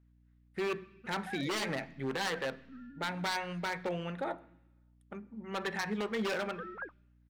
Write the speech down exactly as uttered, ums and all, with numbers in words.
คือทำสี่แยกเนี่ยอยู่ได้แต่บางบางบางตรงมันก็มันมันเป็นทางที่รถไม่เยอะแล้วมัน